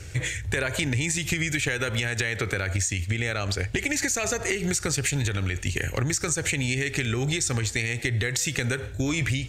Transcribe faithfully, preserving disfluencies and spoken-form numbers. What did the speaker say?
तैराकी नहीं सीखी हुई तो शायद आप यहाँ जाएं तो तैराकी सीख भी लें आराम से। लेकिन इसके साथ साथ एक मिसकंसेप्शन जन्म लेती है, और मिसकंसेप्शन ये है कि लोग ये समझते हैं कि डेड सी के अंदर कोई भी